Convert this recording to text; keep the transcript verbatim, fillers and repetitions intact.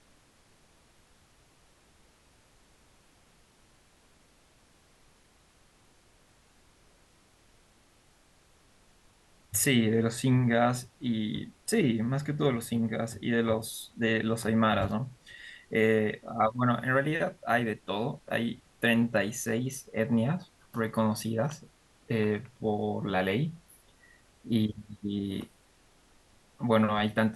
Sí, de los incas y sí, más que todo los incas y de los de los aymaras, ¿no? Eh, ah, bueno, en realidad hay de todo. Hay treinta y seis etnias reconocidas eh, por la ley y, y, bueno, hay tanto